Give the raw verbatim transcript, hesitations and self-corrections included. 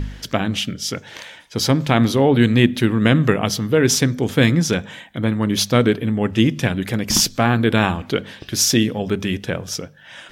expansions. Uh, so sometimes all you need to remember are some very simple things, uh, and then when you study it in more detail, you can expand it out uh, to see all the details. Uh,